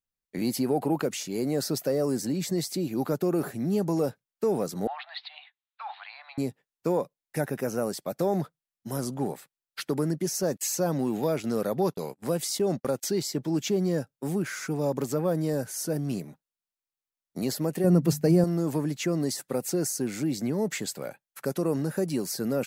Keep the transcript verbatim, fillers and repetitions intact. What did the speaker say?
Ведь его круг общения состоял из личностей, у которых не было то возможностей, то времени, то, как оказалось потом, мозгов, чтобы написать самую важную работу во всем процессе получения высшего образования самим. Несмотря на постоянную вовлеченность в процессы жизни общества, в котором находился наш